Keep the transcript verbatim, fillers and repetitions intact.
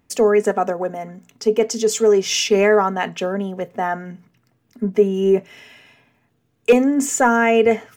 stories of other women, to get to just really share on that journey with them. The inside